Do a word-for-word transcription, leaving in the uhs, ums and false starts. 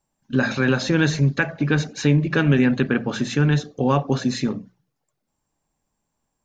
Las relaciones sintácticas se indican mediante preposiciones o aposición.